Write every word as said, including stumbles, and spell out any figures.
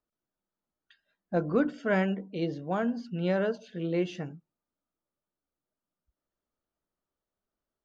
A good friend is one's nearest relation.